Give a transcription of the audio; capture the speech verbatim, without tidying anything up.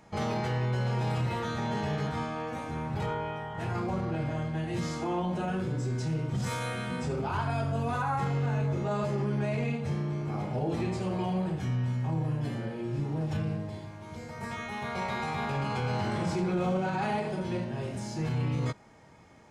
And I wonder how many small diamonds it takes to light up the light like the love that we made. I'll hold you till morning or whenever you wake. Cause you glow like the midnight sea.